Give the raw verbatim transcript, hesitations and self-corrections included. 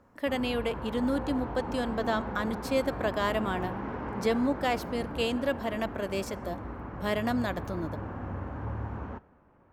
ഘടനയുടെ ഇരുന്നൂറ്റി മുപ്പത്തിയൊൻപതാം അനുച്ഛേദ പ്രകാരമാണ് ജമ്മു കാശ്മീർ കേന്ദ്രഭരണ പ്രദേശത്ത് ഭരണം നടത്തുന്നത്.